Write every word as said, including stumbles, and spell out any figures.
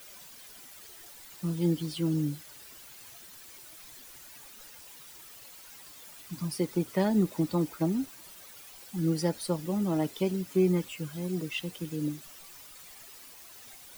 dans une vision nue. Dans cet état, nous contemplons en nous absorbant dans la qualité naturelle de chaque élément.